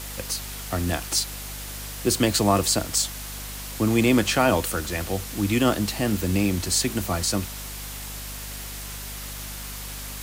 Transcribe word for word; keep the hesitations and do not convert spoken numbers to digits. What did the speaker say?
are nets. This makes a lot of sense. When we name a child, for example, we do not intend the name to signify something